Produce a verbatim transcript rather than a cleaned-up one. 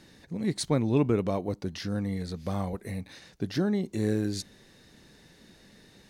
Let me explain a little bit about what the journey is about. And the journey is